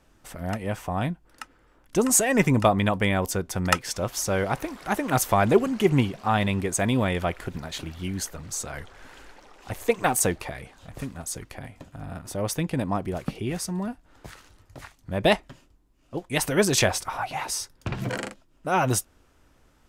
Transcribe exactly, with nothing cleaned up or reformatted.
Yeah, fine. Doesn't say anything about me not being able to, to make stuff, so I think I think that's fine. They wouldn't give me iron ingots anyway if I couldn't actually use them, so I think that's okay. I think that's okay. Uh, so I was thinking it might be like here somewhere. Maybe. Oh, yes, there is a chest. Ah, oh, yes. Ah, there's